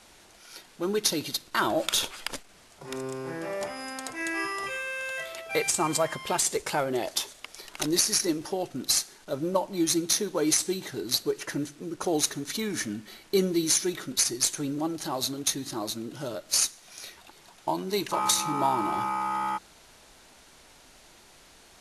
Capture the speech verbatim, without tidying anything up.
When we take it out, it sounds like a plastic clarinet. And this is the importance of not using two-way speakers, which can cause confusion in these frequencies between one thousand and two thousand hertz. On the Vox Humana,